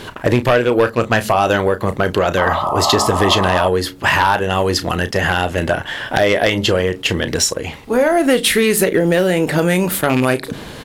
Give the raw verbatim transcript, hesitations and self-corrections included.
I think part of it, working with my father and working with my brother, was just a vision I always had and always wanted to have, and uh, I, I enjoy it tremendously. Where are the trees that you're milling coming from? Like,